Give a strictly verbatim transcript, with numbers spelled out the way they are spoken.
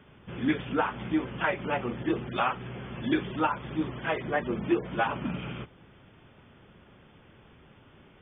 Lips locked, still tight like a zip lock. Lips locked, still tight like a zip lock.